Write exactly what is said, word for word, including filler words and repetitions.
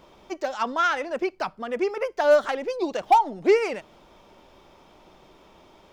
ไม่เจออาม่าเลยตั้งแต่พี่กลับมาเนี่ยพี่ไม่ได้เจอใครเลยพี่อยู่แต่ห้องของพี่เนี่ย